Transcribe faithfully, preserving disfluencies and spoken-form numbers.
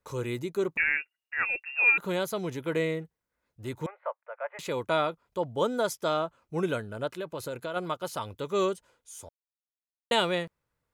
खरेदी करपाक खंय आसा म्हजेकडेन, देखून सप्तकाच्या शेवटाक तो बंद आसता म्हूण लंडनांतल्या पसरकारान म्हाका सांगतकच सोंसलें हांवें.